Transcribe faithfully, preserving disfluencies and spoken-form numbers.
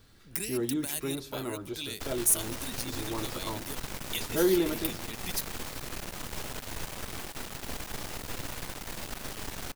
You're a huge Springs fan or just a Cali fan, this is one to own. Very limited.